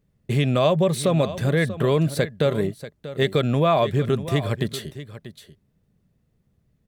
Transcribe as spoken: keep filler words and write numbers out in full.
ଏହି ନଅ ବର୍ଷ ମଧ୍ୟରେ ଡ୍ରୋନ୍ ସେକ୍ଟରରେ ଏକ ନୂଆ ଅଭିବୃଦ୍ଧି ଘଟିଛି ।